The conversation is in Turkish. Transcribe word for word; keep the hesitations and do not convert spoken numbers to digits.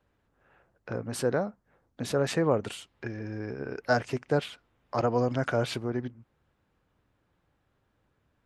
E, mesela mesela şey vardır. E, erkekler arabalarına karşı böyle bir